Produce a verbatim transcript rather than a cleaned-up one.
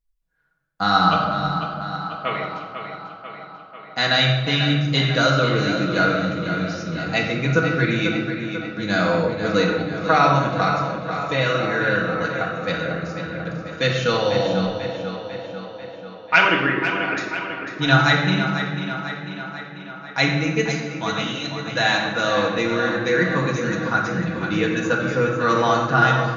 Um, and I think it does a really good job of introducing it. I think it's a pretty, you know, relatable problem. It talks about failure and like how failure is beneficial. I would agree with that. You know, I think I think it's funny that though they were very focused on the continuity of this episode for a long time.